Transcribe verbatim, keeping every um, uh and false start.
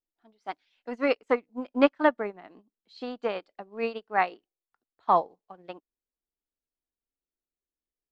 one hundred percent. It was really, so N Nicola Bruman, she did a really great poll on LinkedIn.